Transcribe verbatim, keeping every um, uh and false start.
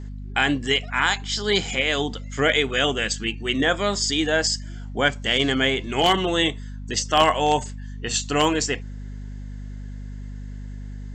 and they actually held pretty well this week. We never see this with Dynamite. Normally they start off as strong as they